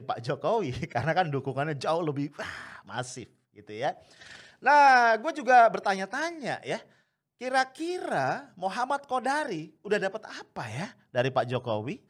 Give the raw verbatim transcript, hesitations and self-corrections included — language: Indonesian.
Pak Jokowi karena kan dukungannya jauh lebih wah, masif gitu ya. Nah, gue juga bertanya-tanya ya, kira-kira Muhammad Qodari udah dapat apa ya dari Pak Jokowi?